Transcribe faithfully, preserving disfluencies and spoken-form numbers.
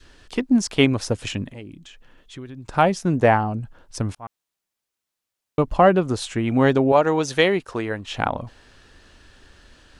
Kittens came of sufficient age, she would entice them down some fine to a part of the stream where the water was very clear and shallow.